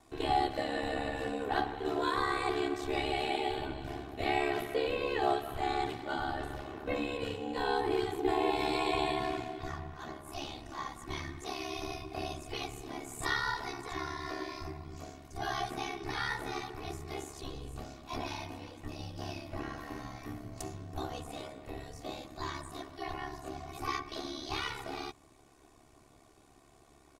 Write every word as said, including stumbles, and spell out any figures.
Together up the winding trail, there we'll see old Santa Claus reading all his mail. Up on Santa Claus Mountain, it's Christmas all the time. Toys and dolls and Christmas trees and everything in rhyme. Boys and girls with lots of girls, as happy as